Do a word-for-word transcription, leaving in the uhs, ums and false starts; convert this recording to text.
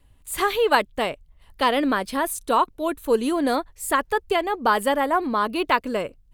उत्साही वाटतंय, कारण माझ्या स्टॉक पोर्टफोलिओनं सातत्यानं बाजाराला मागे टाकलंय.